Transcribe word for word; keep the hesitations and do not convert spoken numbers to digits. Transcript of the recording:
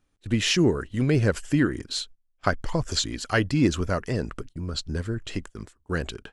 To be sure, you may have theories, hypotheses, ideas without end, but you must never take them for granted.